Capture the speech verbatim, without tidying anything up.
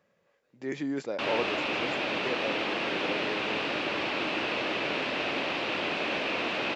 Did you use like all the scissors to get out of the